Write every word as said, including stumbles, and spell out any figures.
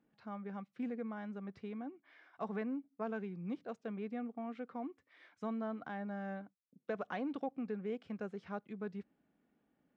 haben. Wir haben viele gemeinsame Themen, auch wenn Valerie nicht aus der Medienbranche kommt, sondern einen beeindruckenden Weg hinter sich hat über die